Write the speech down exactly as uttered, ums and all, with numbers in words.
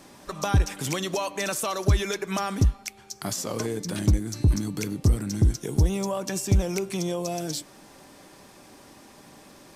About it, cause when you walked in, I saw the way you looked at mommy. I saw everything, nigga. I'm your baby brother, nigga. Yeah, when you walked in, seen that look in your eyes.